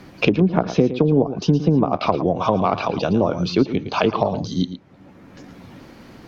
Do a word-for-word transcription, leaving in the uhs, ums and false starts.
其中拆卸中環天星碼頭、皇后碼頭引來唔少團體抗議。